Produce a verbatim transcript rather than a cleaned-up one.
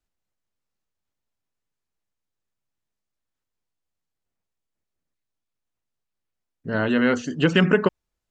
Ya, ya veo. Sí, yo siempre